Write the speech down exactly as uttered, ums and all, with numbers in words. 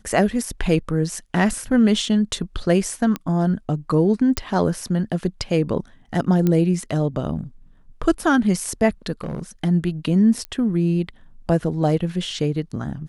takes out his papers, asks permission to place them on a golden talisman of a table at my lady's elbow, puts on his spectacles, and begins to read by the light of a shaded lamp.